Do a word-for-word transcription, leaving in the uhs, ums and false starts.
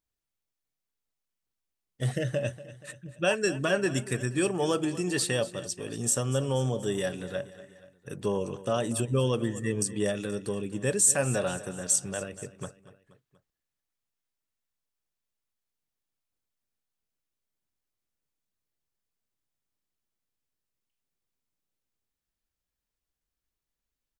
Ben de ben de dikkat ediyorum. Olabildiğince şey yaparız böyle insanların olmadığı yerlere e, doğru. Daha izole olabileceğimiz bir yerlere doğru gideriz. Sen de rahat edersin merak etme.